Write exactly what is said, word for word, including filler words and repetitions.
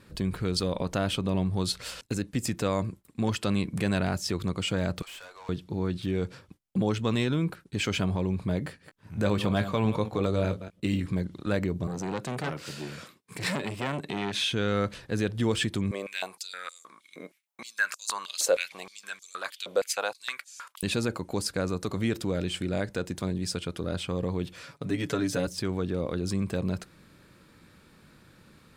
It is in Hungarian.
tünkhöz, a, a társadalomhoz. Ez egy picit a mostani generációknak a sajátossága, hogy, hogy mostban élünk, és sosem halunk meg, de hogyha meghalunk, akkor legalább éljük meg legjobban az életünket. Igen, és ezért gyorsítunk mindent, mindent azonnal szeretnénk, mindenből a legtöbbet szeretnénk, és ezek a kockázatok, a virtuális világ, tehát itt van egy visszacsatolás arra, hogy a digitalizáció vagy, a, vagy az internet